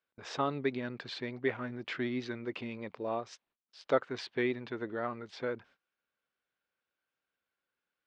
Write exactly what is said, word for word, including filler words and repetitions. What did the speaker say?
The sun began to sink behind the trees, and the king at last stuck the spade into the ground and said,